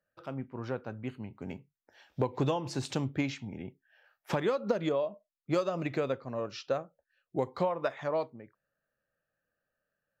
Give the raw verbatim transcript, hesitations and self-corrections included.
رقمی پروژه تطبیق میکنی، با کدام سیستم پیش میری. فریاد دریا یاد امریکا در کانادا شده و کار در هرات میکنه.